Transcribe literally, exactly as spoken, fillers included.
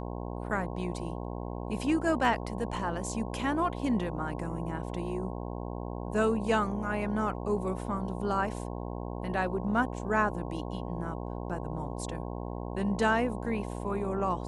cried Beauty. "If you go back to the palace, you cannot hinder my going after you. Though young, I am not over fond of life, and I would much rather be eaten up by the monster than die of grief for your loss."